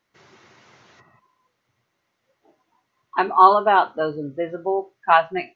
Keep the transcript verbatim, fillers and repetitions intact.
I'm all about those invisible cosmic